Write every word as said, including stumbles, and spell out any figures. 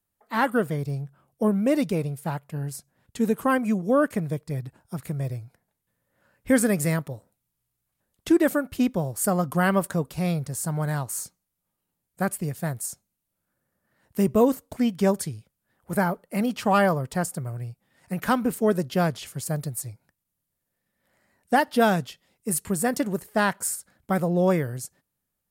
aggravating, or mitigating factors to the crime you were convicted of committing. Here's an example. Two different people sell a gram of cocaine to someone else. That's the offense. They both plead guilty without any trial or testimony and come before the judge for sentencing. That judge is presented with facts by the lawyers